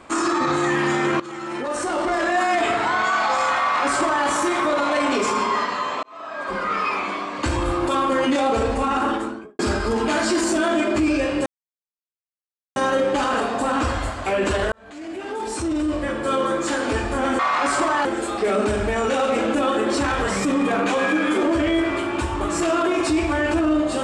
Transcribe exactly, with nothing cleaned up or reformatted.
What's up, ready? Let's try a sing for the ladies. 마음을 열어봐. 자꾸 다시 산을 피해 나를 바라봐. 알잖아. 네가 없으면 너만 찾는 That's why 겨울의 멜로디 너는 참을 수가 없는 꿈을 망설이지 말고